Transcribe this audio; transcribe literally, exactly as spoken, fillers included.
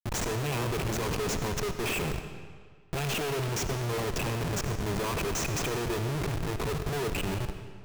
So now that he's also a sponsor official. Last year when he was spending a lot of time in his company's office, he started a new company called Hurricane,